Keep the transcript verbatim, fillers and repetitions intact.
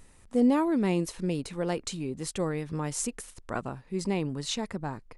There now remains for me to relate to you the story of my sixth brother, whose name was Schacabac.